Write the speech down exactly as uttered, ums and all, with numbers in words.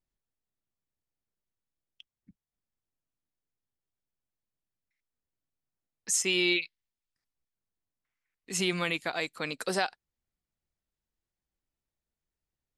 Sí, sí, marica, icónico. O sea,